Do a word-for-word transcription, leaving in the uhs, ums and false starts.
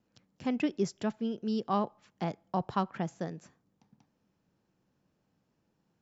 Kendrick is dropping me off at Opal Crescent